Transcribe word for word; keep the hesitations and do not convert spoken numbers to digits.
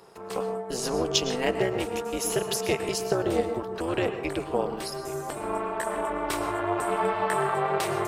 Zvučni nedeljnik iz srpske istorije, kulture i duhovnosti.